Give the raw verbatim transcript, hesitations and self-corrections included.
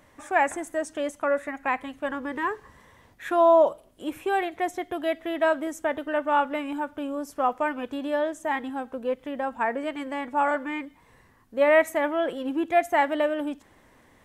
So assess the stress corrosion cracking phenomena. So if you are interested to get rid of this particular problem, you have to use proper materials and you have to get rid of hydrogen in the environment. There are several inhibitors available which